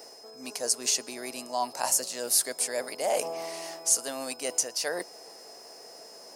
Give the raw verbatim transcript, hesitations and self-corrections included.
because we should be reading long passages of Scripture every day. So then when we get to church,